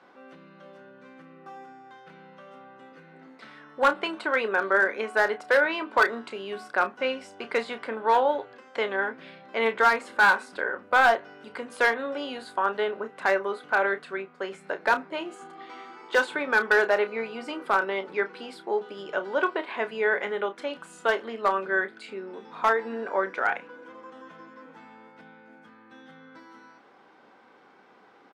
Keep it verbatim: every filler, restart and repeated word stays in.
One thing to remember is that it's very important to use gum paste because you can roll thinner and it dries faster, but you can certainly use fondant with Tylose powder to replace the gum paste. Just remember that if you're using fondant, your piece will be a little bit heavier and it'll take slightly longer to harden or dry.